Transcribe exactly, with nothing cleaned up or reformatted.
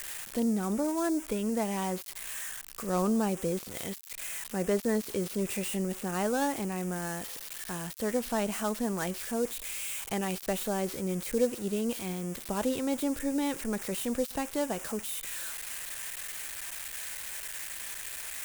the number one thing that has grown my business. My business is Nutrition with Nyla, and I'm a, a certified health and life coach, and I specialize in intuitive eating and body image improvement from a Christian perspective. I coach